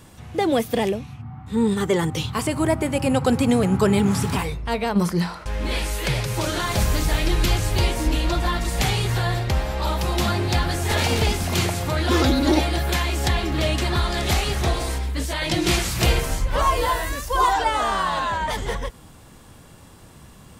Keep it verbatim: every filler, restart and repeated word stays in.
Demuéstralo. Mm, adelante. Asegúrate de que no continúen con el musical. Hagámoslo.